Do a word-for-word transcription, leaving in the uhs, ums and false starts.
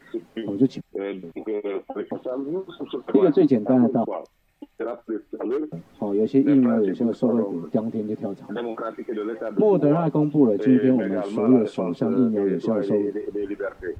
我就举一个最简单的道理。哦，有些疫苗有些受惠国当天就跳槽。莫德纳公布了今天我们所有首项疫苗有效受